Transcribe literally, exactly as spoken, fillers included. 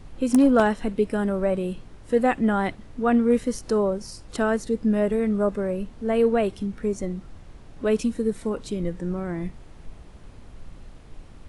His new life had begun already, for that night one Rufus Dawes, charged with murder and robbery, lay awake in prison, waiting for the fortune of the morrow.